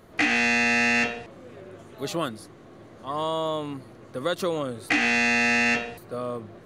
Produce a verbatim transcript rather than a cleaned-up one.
Which ones? Um, the retro ones. The